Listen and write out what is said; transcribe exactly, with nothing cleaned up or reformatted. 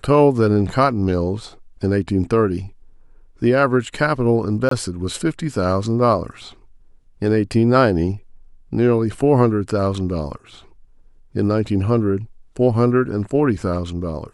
told that in cotton mills in eighteen thirty, the average capital invested was fifty thousand dollars. In eighteen ninety, nearly four hundred thousand dollars. In nineteen hundred, four hundred forty thousand dollars.